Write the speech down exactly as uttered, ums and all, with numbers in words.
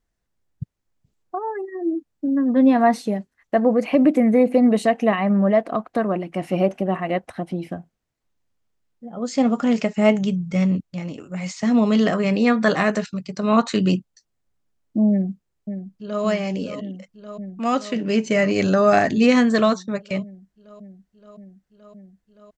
اه يعني إن الدنيا ماشية. طب وبتحبي تنزلي فين بشكل عام، مولات اكتر ولا كافيهات كده حاجات خفيفة؟ لا بصي، انا بكره الكافيهات جدا، يعني بحسها مملة قوي. يعني ايه افضل قاعدة في مكان؟ طب ما اقعد في البيت. امم. اللي هو يعني ال- ما اقعد في البيت، يعني اللي هو ليه هنزل اقعد في مكان؟